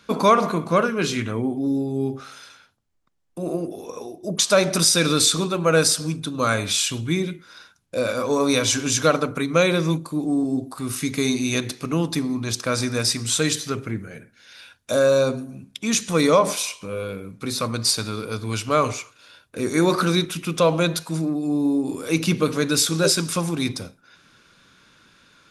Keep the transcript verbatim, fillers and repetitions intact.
Concordo, concordo, imagina. O, o, o, o que está em terceiro da segunda merece muito mais subir, eh, ou aliás, jogar da primeira do que o que fica em antepenúltimo, neste caso em décimo sexto da primeira. Um, e os playoffs, uh, principalmente sendo a, a duas mãos, eu, eu acredito totalmente que o- a equipa que vem da segunda é sempre favorita.